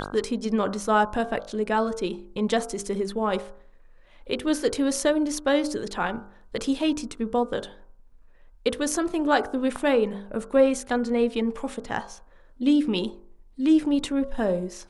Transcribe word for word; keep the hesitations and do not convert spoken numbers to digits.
that he did not desire perfect legality, in justice to his wife. It was that he was so indisposed at the time that he hated to be bothered. It was something like the refrain of Gray's Scandinavian prophetess, "Leave me, leave me to repose."